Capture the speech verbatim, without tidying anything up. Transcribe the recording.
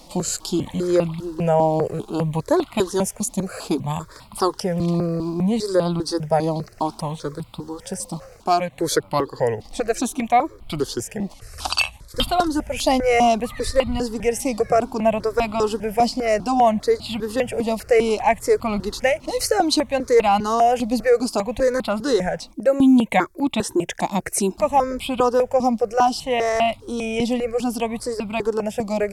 puszki i jedną butelkę, w związku z tym chyba całkiem nieźle ludzie dbają o to, żeby tu było czysto. Parę puszek po alkoholu. Przede wszystkim to? Przede wszystkim. Dostałam zaproszenie bezpośrednio z Wigierskiego Parku Narodowego, żeby właśnie dołączyć, żeby wziąć udział w tej akcji ekologicznej. No i wstałam się o piątej rano, żeby z Białegostoku tutaj na czas dojechać. Dominika, uczestniczka akcji. Kocham przyrodę, kocham Podlasie i jeżeli można zrobić coś dobrego dla naszego regionu,